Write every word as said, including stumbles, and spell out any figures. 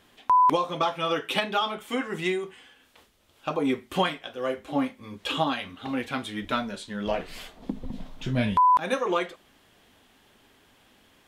Welcome back to another Ken Domik food review. How about you point at the right point in time? How many times have you done this in your life? Too many. I never liked